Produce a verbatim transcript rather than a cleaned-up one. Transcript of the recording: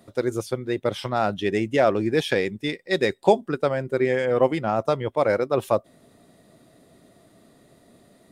caratterizzazione dei personaggi e dei dialoghi decenti, ed è completamente rovinata, a mio parere, dal fatto